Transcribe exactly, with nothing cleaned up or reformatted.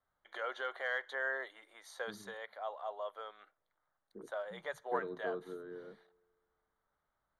Gojo character. He, he's so mm-hmm. sick. I, I love him. So it gets more in depth. Gojo, yeah.